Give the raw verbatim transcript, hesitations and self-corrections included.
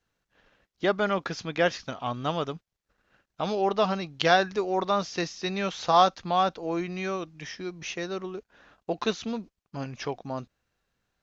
Ya ben o kısmı gerçekten anlamadım. Ama orada hani geldi oradan sesleniyor, saat maat oynuyor, düşüyor, bir şeyler oluyor. O kısmı hani çok mantıklı.